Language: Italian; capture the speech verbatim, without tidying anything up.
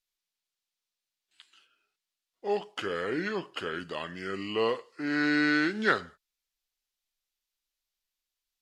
Ok, ok Daniel, e niente.